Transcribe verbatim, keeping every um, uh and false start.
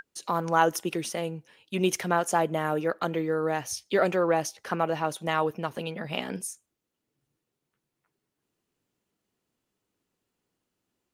on loudspeaker saying, "You need to come outside now. You're under your arrest. You're under arrest. Come out of the house now with nothing in your hands."